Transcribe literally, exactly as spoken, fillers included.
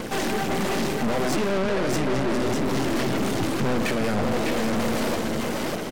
Vas-y, ouais, vas-y, vas-y, vas-y. Non, plus rien, plus rien.